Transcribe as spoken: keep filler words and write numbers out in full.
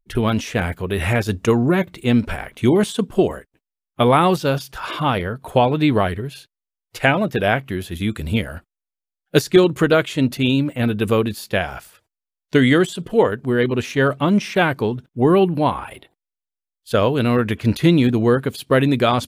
to Unshackled, it has a direct impact. Your support allows us to hire quality writers, talented actors, as you can hear, a skilled production team, and a devoted staff. Through your support, we're able to share Unshackled worldwide. So, in order to continue the work of spreading the gospel